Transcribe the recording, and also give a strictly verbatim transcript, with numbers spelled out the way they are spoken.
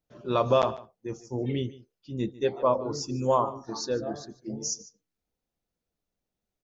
là-bas des fourmis qui n'étaient pas aussi noires que celles de ce pays-ci.